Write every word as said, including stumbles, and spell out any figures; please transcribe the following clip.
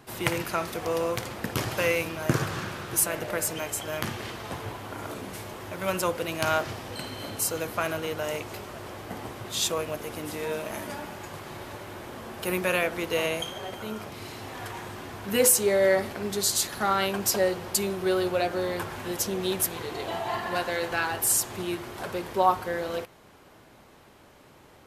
Feeling comfortable playing like beside the person next to them. Um, everyone's opening up, so they're finally like showing what they can do and getting better every day. I think this year I'm just trying to do really whatever the team needs me to do, whether that's be a big blocker, like